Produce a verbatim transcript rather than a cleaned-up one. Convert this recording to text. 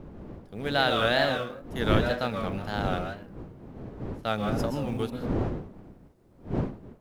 ถึงเวลาแล้วที่เราจะต้องทำท่าสั่งสมบุญ